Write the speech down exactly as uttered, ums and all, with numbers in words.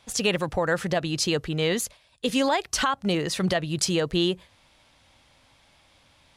investigative reporter for W T O P News. If you like top news from W T O P,